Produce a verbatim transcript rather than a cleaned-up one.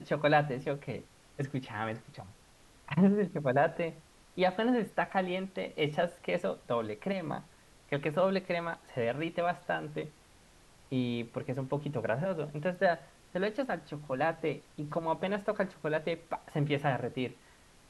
chocolate, ¿sí o qué? Escúchame, escúchame. Haces el chocolate y apenas está caliente, echas queso doble crema. Que el queso doble crema se derrite bastante y porque es un poquito grasoso. Entonces te, te lo echas al chocolate y como apenas toca el chocolate, ¡pa! Se empieza a derretir.